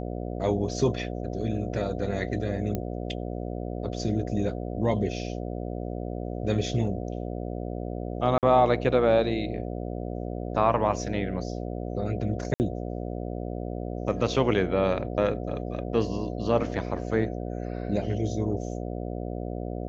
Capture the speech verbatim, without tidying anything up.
او الصبح فتقول انت ده انا كده يعني absolutely لا rubbish، ده مش نوم. انا بقى على كده بقالي بتاع اربع سنين مثلا. طب انت متخيل؟ طب ده شغلي، ده ده, ده, ده, ده ظرفي حرفيا. لا مفيش ظروف.